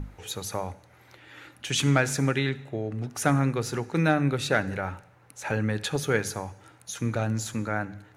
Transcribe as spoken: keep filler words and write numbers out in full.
주옵소서. 주신 말씀을 읽고 묵상한 것으로 끝나는 것이 아니라 삶의 처소에서 순간순간